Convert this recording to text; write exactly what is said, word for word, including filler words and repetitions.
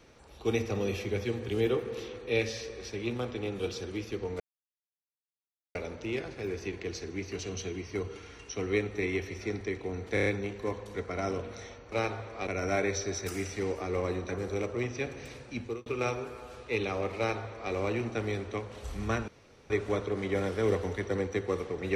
con esta modificación, primero, es seguir manteniendo el servicio con garantías, es decir, que el servicio sea un servicio solvente y eficiente con técnicos preparados para, para dar ese servicio a los ayuntamientos de la provincia, y por otro lado, el ahorrar a los ayuntamientos más de cuatro millones de euros, concretamente cuatro millones